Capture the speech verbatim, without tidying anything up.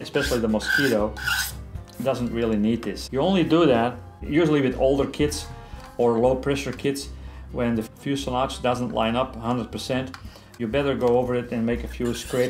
especially the mosquito, doesn't really need this. You only do that usually with older kits or low pressure kits when the fuselage doesn't line up one hundred percent. You better go over it and make a few scrapes